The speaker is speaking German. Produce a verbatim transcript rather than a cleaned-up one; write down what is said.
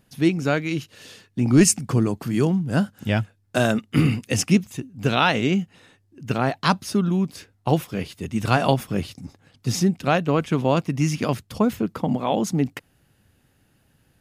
Deswegen sage ich Linguistenkolloquium. Ja? Ja. Ähm, es gibt drei, drei absolut Aufrechte, die drei Aufrechten. Das sind drei deutsche Worte, die sich auf Teufel komm raus mit